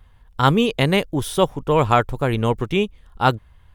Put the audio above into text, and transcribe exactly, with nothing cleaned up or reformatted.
আমি এনে উচ্চ সুতৰ হাৰ থকা ঋণৰ প্ৰতি আগ